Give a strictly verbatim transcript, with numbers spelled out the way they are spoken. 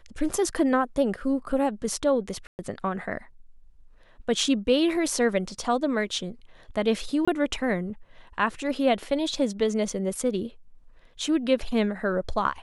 The princess could not think who could have bestowed this present on her. But she bade her servant to tell the merchant that if he would return after he had finished his business in the city, she would give him her reply.